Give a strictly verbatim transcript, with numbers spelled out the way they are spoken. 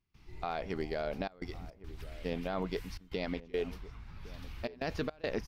Alright, here we go. Now we're getting, uh, here we go. And now we're getting some damage in. And that's about it. It's